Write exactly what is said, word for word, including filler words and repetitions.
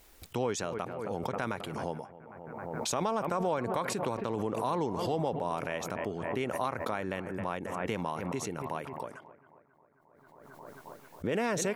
Toisaalta, onko tämäkin homo? Samalla tavoin kaksituhattaluvun alun homobaareista puhuttiin arkaillen vain temaattisina paikkoina. Venäjän